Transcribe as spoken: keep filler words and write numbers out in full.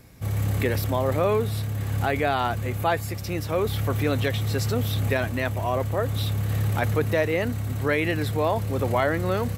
Get a smaller hose. I got a five sixteenths hose for fuel injection systems down at Nampa Auto Parts. I put that in, braided as well with a wiring loom.